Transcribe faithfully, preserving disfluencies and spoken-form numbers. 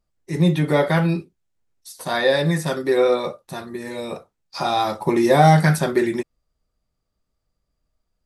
Ini juga kan saya ini sambil sambil uh, kuliah kan sambil ini